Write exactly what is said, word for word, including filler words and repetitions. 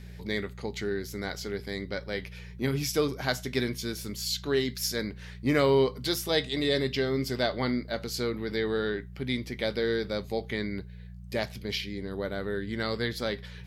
native cultures and that sort of thing, but like, you know, he still has to get into some scrapes, and, you know, just like Indiana Jones or that one episode where they were putting together the Vulcan death machine or whatever, you know, there's like